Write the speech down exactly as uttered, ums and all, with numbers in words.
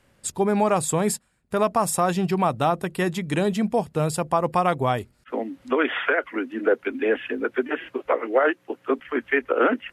As comemorações pela passagem de uma data que é de grande importância para o Paraguai. São dois séculos de independência. A independência do Paraguai, portanto, foi feita antes